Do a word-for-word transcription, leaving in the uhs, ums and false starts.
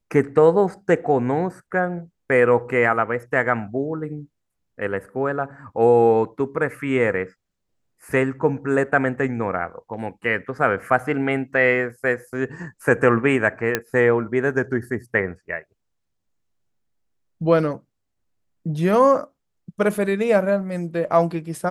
Que todos te conozcan, pero que a la vez te hagan bullying en la escuela, o tú prefieres ser completamente ignorado, como que tú sabes, fácilmente se, se, se te olvida, que se olvide de tu existencia ahí. Bueno, yo preferiría realmente, aunque quizás